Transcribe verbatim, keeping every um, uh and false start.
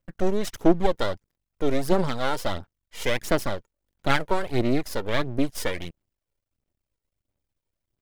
Tourist खूब येतात. Tourism हांगा आसा, शॅक्स आसात. काणकोण एरियेक सगळ्याक बीच सायडीक.